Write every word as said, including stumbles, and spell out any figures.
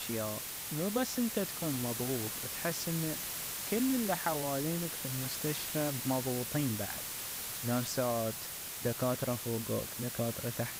أشياء، مو بس أنت تكون مضغوط، تحس إن كل اللي حوالينك في المستشفى مضغوطين بعد، ناسات، دكاترة فوقك، دكاترة تحتك،